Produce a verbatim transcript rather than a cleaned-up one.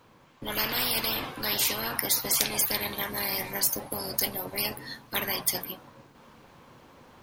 Nolanahi ere, gaixoak espezialistaren lana erraztuko duten neurriak har ditzake.